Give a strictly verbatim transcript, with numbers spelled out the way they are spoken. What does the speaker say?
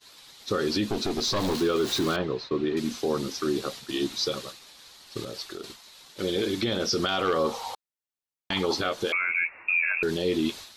sorry, is equal to the sum of the other two angles. So the eighty-four and the three have to be eighty-seven. So that's good. I mean, again, it's a matter of angles have to add one hundred eighty